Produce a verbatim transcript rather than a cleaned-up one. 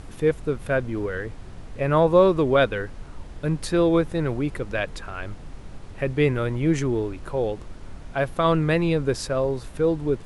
fifth of February, and although the weather, until within a week of that time, had been unusually cold, I found many of the cells filled with